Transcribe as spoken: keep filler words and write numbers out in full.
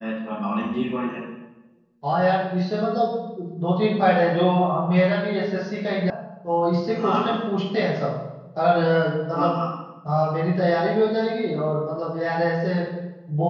है, थोड़ा नॉलेज भी बढ़ जाए। हाँ यार, इससे मतलब दो तीन फायदे हैं। जो हम मेरा भी एस एस सी का एग्जाम, तो इससे क्वेश्चन हाँ पूछते हैं सब। अगर अ, हाँ मतलब हाँ हाँ, मेरी तैयारी भी हो जाएगी, और मतलब यार ऐसे